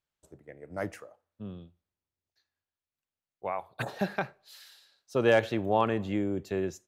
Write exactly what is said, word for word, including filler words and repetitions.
the beginning of Nitro. Hmm. Wow. So they actually wanted you to